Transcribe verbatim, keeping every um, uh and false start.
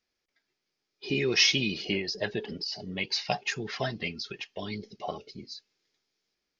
He or she hears evidence and makes factual findings which bind the parties.